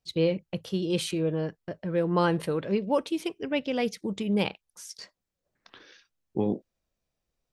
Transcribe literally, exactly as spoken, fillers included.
to be a, a key issue and a, a real minefield. I mean, what do you think the regulator will do next? Well,